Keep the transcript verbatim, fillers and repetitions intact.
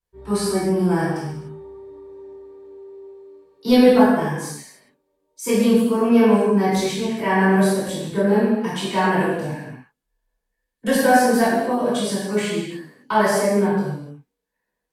Poslední léto. Je mi patnáct. Sedím v koruně mohutné třešně, která nám roste před domem a čeká na doktora. Dostala jsem za úkol očesat košík, ale sedu na to.